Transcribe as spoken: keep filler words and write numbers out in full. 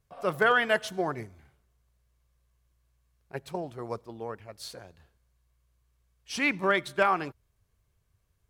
The very next morning, I told her what the Lord had said. She breaks down and